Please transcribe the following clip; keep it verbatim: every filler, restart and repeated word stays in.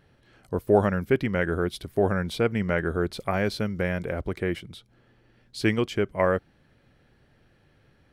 or four hundred fifty megahertz to four hundred seventy megahertz I S M band applications. Single chip R F